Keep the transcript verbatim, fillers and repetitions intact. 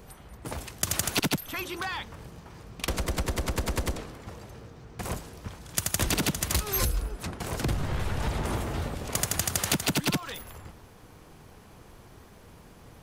Changing back.